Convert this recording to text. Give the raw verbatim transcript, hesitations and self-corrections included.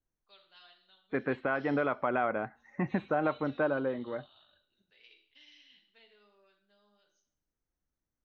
Acordaba el Se nombre. te está yendo la palabra. Sí, Está en la sí, punta de la yo. lengua. Sí. Pero no.